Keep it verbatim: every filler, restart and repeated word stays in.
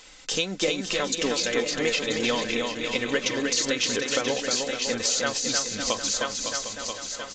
King gave Count D'Orsay a commission in the army in a regiment stationed at Valence in the southeastern part of France.